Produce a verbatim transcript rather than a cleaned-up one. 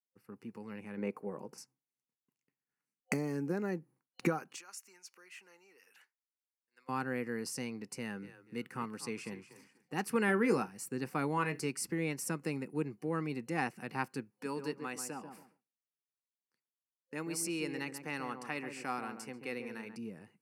for people learning how to make worlds. And then I got just the inspiration I needed. And the moderator is saying to Tim, yeah, mid-conversation, mid-conversation, that's when I realized that if I wanted to experience something that wouldn't bore me to death, I'd have to build, build it, it myself. myself. Then we then see in the next panel a tighter shot on Tim getting an idea.